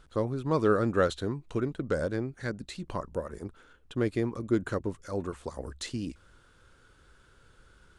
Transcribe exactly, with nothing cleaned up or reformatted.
So his mother undressed him, put him to bed, and had the teapot brought in to make him a good cup of elderflower tea.